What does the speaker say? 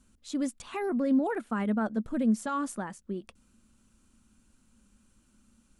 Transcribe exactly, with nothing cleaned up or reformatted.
She was terribly mortified about the pudding sauce last week.